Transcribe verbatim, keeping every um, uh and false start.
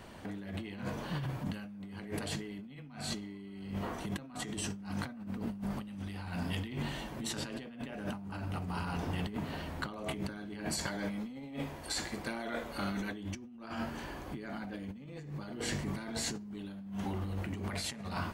lagi ya, dan di hari tasyrik ini masih kita masih disunahkan untuk penyembelihan. Jadi bisa saja nanti ada tambahan-tambahan. Jadi kalau kita lihat sekarang ini sekitar uh, dari jumlah yang ada ini baru sekitar sembilan puluh tujuh persen lah.